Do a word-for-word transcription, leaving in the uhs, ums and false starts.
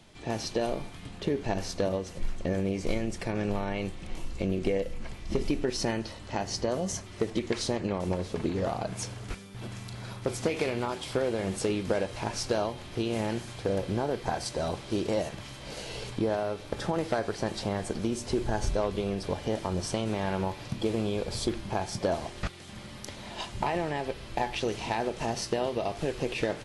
pastel, two pastels, and then these ends come in line, and you get fifty percent pastels, fifty percent normals will be your odds. Let's take it a notch further and say you bred a pastel P N to another pastel P N. You have a twenty-five percent chance that these two pastel genes will hit on the same animal, giving you a super pastel. I don't have actually have a pastel, but I'll put a picture up